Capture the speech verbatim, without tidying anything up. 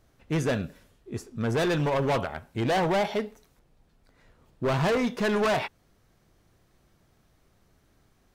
إذن ما زال الوضع إله واحد وهيكل واحد.